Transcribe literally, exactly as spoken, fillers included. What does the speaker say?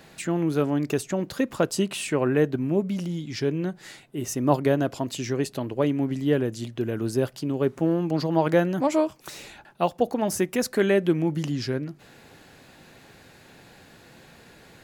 Nous avons une question très pratique sur l'aide Mobilis Jeunes et c'est Morgane, apprentie juriste en droit immobilier à la D I L de la Lozère qui nous répond. Bonjour Morgane. Bonjour. Alors pour commencer, qu'est-ce que l'aide Mobilis Jeunes ?